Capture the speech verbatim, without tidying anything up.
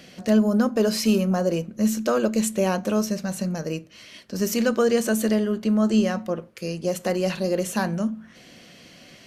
de alguno, pero sí en Madrid. Es todo lo que es teatros es más en Madrid. Entonces sí lo podrías hacer el último día porque ya estarías regresando.